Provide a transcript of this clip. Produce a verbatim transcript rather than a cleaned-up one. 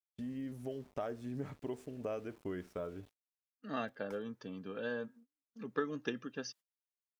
de vontade de me aprofundar depois, sabe? Ah, cara, eu entendo. É, eu perguntei porque, assim,